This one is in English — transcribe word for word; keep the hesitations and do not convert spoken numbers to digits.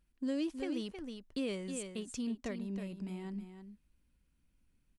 Louis Philippe is eighteen thirty made man.